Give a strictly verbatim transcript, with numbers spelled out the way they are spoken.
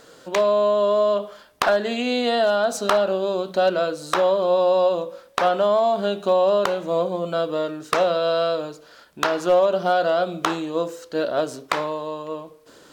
علی اصغر تلظا پناه کاروان ابوالفضل نزار حرم بیفته از پا.